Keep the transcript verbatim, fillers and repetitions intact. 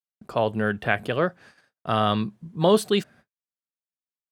called Nerdtacular. Um, mostly